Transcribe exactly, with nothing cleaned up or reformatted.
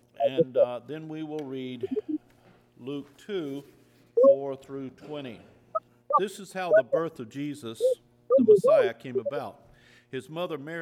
and uh, then we will read Luke two, four through twenty. This is how the birth of Jesus, the Messiah, came about. His mother Mary